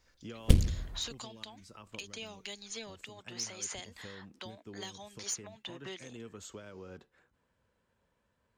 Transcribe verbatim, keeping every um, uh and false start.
Ce canton était organisé autour de Seyssel, dans l'arrondissement de Belley.